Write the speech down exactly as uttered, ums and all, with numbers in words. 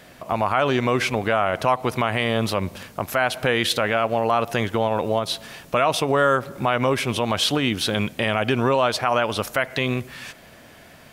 I'm a highly emotional guy. I talk with my hands. I'm, I'm fast-paced. I, got, I want a lot of things going on at once. But I also wear my emotions on my sleeves, and, and I didn't realize how that was affecting